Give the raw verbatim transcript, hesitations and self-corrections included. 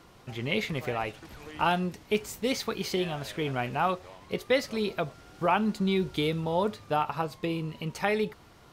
imagination, if you like. And it's this what you're seeing on the screen right now. It's basically a brand new game mode that has been entirely